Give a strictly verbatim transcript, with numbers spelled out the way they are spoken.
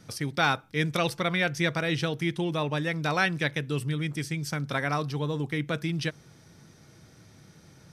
ciutat. Entre els premiats hi apareix el títol del Vallenc de l'any, que aquest dos mil vint-i-cinc s'entregarà al jugador d'hoquei patins